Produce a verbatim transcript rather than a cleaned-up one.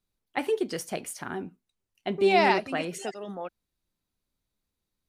I think it just takes time and being yeah, in a place. I think it's a little more